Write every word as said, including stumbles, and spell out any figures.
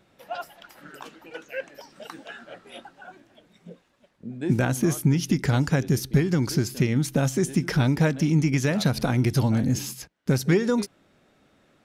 Das ist nicht die Krankheit des Bildungssystems, das ist die Krankheit, die in die Gesellschaft eingedrungen ist. Das Bildungs